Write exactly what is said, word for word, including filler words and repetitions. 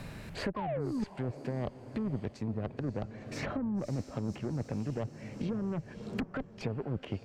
ꯁꯇꯥꯕꯗꯤ ꯑꯦꯛꯁꯄ꯭ꯔꯦꯁꯇ ꯄꯤꯔꯤꯕ ꯆꯤꯟꯖꯥꯛ ꯑꯗꯨꯗ ꯁꯝ ꯑꯃ ꯐꯪꯈꯤꯕ ꯃꯇꯝꯗꯨꯗ ꯌꯥꯝꯅ ꯇꯨꯀꯠꯆꯕ ꯑꯣꯏꯈꯤ꯫